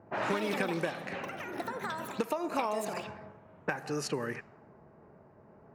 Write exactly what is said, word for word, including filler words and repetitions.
When are you coming back? The phone call. The phone call. Back to the story.